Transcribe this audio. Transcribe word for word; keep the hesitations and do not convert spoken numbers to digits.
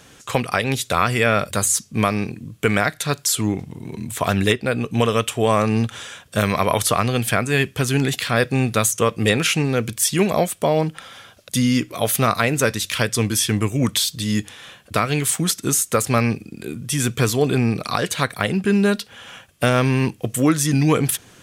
kommt eigentlich daher, dass man bemerkt hat, zu vor allem Late-Night-Moderatoren, ähm, aber auch zu anderen Fernsehpersönlichkeiten, dass dort Menschen eine Beziehung aufbauen, die auf einer Einseitigkeit so ein bisschen beruht, die darin gefußt ist, dass man diese Person in den Alltag einbindet, ähm, obwohl sie nur im